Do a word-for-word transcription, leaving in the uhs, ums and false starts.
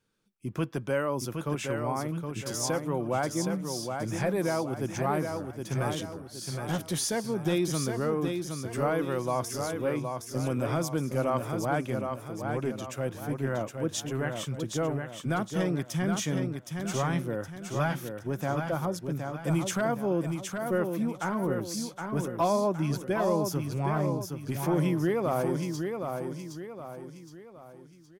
He put the barrels of kosher wine into several wagons and headed out with a driver to Mezhebos. After several days on the road, the driver lost his way, and when the husband got off the wagon in order to try to figure out which direction to go, not paying attention, the driver left without the husband, and he traveled for a few hours with all these barrels of wine before he realized